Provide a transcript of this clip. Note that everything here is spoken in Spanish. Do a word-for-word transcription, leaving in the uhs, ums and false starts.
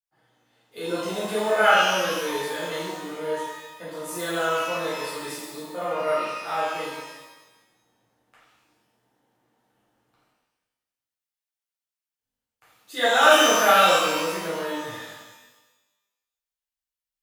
Eh, lo tienen que borrar, ¿no? Desde Ciudad de México, creo que es. Entonces ya nada más pone que solicitud para borrar. Ah, ok. Sí, andabas enojado, pero básicamente.